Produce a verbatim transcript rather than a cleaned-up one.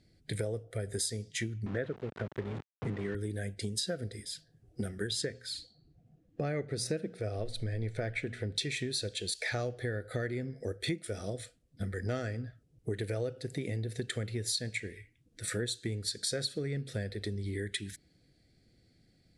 developed by the Saint Jude Medical Company in the early nineteen seventies. Number six. Bioprosthetic valves manufactured from tissue such as cow pericardium or pig valve, number nine, were developed at the end of the twentieth century, the first being successfully implanted in the year two thousand.